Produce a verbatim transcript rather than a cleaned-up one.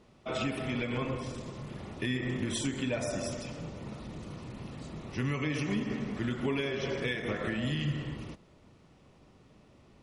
Jeffrey Lemons et de ceux qui l'assistent. Je me réjouis que le collège ait accueilli